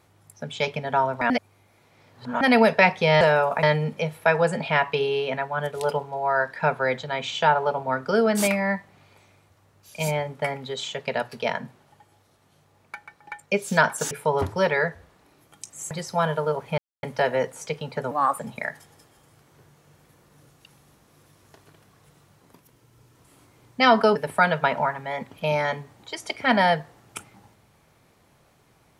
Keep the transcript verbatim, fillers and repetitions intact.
So I'm shaking it all around. And then I went back in, so and if I wasn't happy and I wanted a little more coverage, and I shot a little more glue in there and then just shook it up again. It's not so full of glitter, so I just wanted a little hint of it sticking to the walls in here. Now I'll go to the front of my ornament, and just to kind of